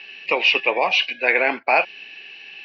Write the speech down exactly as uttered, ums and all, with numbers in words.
del sotabosc de gran part